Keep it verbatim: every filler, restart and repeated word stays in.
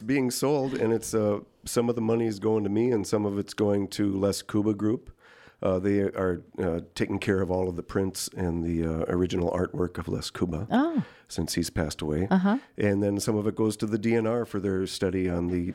being sold, and it's uh, some of the money is going to me, and some of it's going to Les Kuba Group. Uh, they are uh, taking care of all of the prints and the uh, original artwork of Les Kuba oh. since he's passed away. Uh-huh. And then some of it goes to the D N R for their study on the